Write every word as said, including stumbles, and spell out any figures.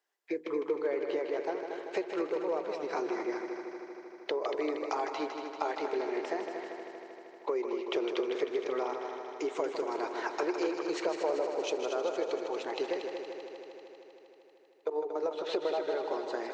कि प्लूटो को ऐड किया गया था, फिर प्लूटो को वापस निकाल दिया गया। तो अभी आठ ही आठ ही प्लैनेट्स हैं। कोई नहीं, चलो तुमने फिर भी थोड़ा इफर्ट तुम्हारा। अभी एक इसका फॉलो अप क्वेश्चन बता दो, फिर तुम पूछना, ठीक है? तो मतलब सबसे बड़ा ग्रह कौन सा है?